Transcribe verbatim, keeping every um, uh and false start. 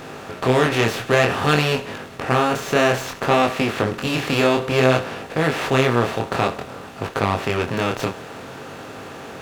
Gorgeous red honey processed coffee from Ethiopia. Very flavorful cup of coffee with notes of